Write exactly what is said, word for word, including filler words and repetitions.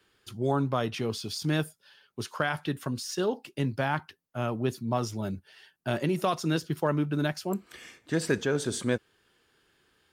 worn by Joseph Smith, was crafted from silk and backed uh, with muslin. Uh, any thoughts on this before I move to the next one? Just that Joseph Smith